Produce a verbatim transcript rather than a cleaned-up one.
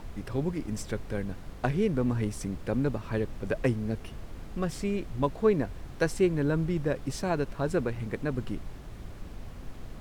ꯊꯧꯕꯒꯤ ꯏꯟꯁꯇ꯭ꯔꯛꯇꯔꯅ ꯑꯍꯦꯟꯕ ꯃꯍꯩꯁꯤꯡ ꯇꯝꯅꯕ ꯍꯥꯏꯔꯛꯄꯗ ꯑꯩ ꯉꯛꯈꯤ꯫ ꯃꯁꯤ ꯃꯈꯣꯏꯅ ꯇꯁꯦꯡꯅ ꯂꯝꯕꯤꯗ ꯏꯁꯥꯗ ꯊꯥꯖꯕ ꯍꯦꯟꯒꯠꯅꯕꯒꯤ